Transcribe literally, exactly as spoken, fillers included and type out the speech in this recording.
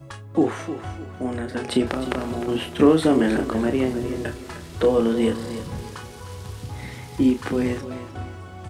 Uf, una salchipapa monstruosa me la comería en todos los días. Y pues